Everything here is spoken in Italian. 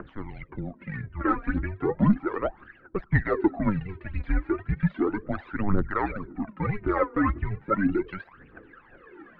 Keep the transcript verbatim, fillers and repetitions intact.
sono i pochi durante l'unità bolzana, ha spiegato come l'intelligenza artificiale può essere una grande opportunità per ottimizzare la gestione.